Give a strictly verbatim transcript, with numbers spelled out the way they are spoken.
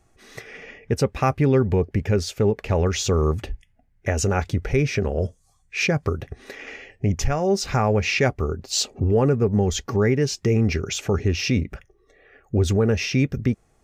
It's a popular book because Phillip Keller served as an occupational shepherd. And he tells how a shepherd's one of the most greatest dangers for his sheep was when a sheep be